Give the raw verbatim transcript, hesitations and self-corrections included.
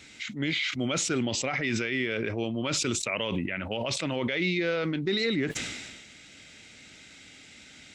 مش ممثل مسرحي زي هو ممثل استعراضي. يعني هو اصلا هو جاي من بيلي إليوت.